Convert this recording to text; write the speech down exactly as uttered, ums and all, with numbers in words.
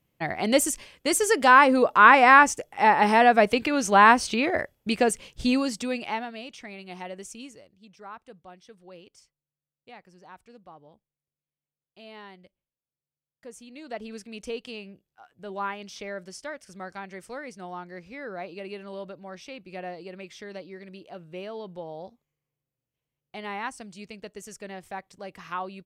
And this is this is a guy who I asked ahead of, I think it was last year, because he was doing M M A training ahead of the season. He dropped a bunch of weight. Yeah, because it was after the bubble. And because he knew that he was going to be taking the lion's share of the starts because Marc-Andre Fleury is no longer here, right? You got to get in a little bit more shape. You got to you got to make sure that you're going to be available. And I asked him, do you think that this is going to affect like how you